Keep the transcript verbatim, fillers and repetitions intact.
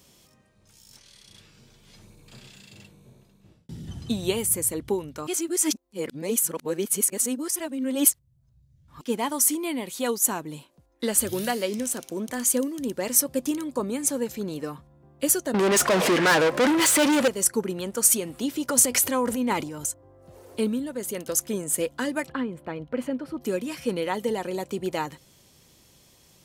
Y ese es el punto. Quedado sin energía usable. La segunda ley nos apunta hacia un universo que tiene un comienzo definido. Eso también es confirmado por una serie de descubrimientos científicos extraordinarios. En mil novecientos quince, Albert Einstein presentó su teoría general de la relatividad.